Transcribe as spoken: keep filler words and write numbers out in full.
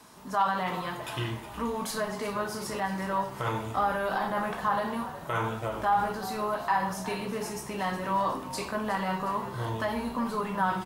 ज़्यादा लैनी है। फ्रूट्स वैजिटेबल्स तुसी लैंदे रहो और अंडा मीट खा लैंदे हो तां फिर तुसी ओह एग्स डेली बेसिस ते लैंदे रहो, चिकन लै लिया करो ताकि कमजोरी ना